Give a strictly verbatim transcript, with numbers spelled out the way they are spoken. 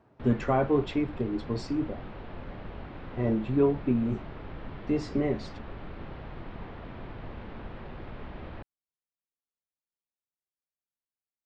The tribal chieftains will see that, and you'll be dismissed.